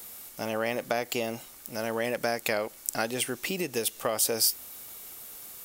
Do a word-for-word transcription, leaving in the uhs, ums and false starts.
then I ran it back in, and then I ran it back out. And I just repeated this process